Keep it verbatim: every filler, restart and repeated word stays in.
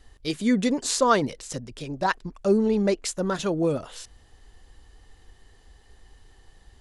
"If you didn't sign it," said the king, "that only makes the matter worse."